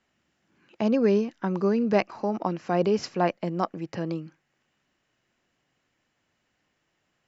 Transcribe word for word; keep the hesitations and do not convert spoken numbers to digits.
Anyway, I'm going back home on Friday's flight and not returning.